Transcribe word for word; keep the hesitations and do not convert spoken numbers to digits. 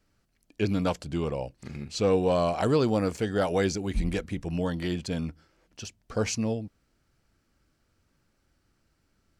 isn't enough to do it all. Mm-hmm. So uh, I really want to figure out ways that we can get people more engaged in just personal